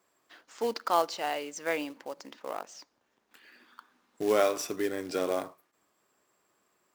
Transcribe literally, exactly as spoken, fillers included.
Food culture is very important for us. Well, Sabina and Jara,